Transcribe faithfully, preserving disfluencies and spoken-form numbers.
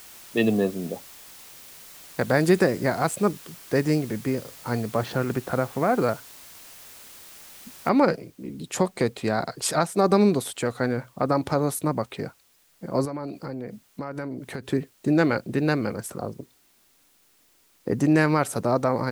Benim nezdimde. Ya bence de ya aslında dediğin gibi bir hani başarılı bir tarafı var da ama çok kötü ya. İşte aslında adamın da suçu yok hani adam parasına bakıyor. E, o zaman hani madem kötü dinleme dinlenmemesi lazım. E, dinleyen varsa da adam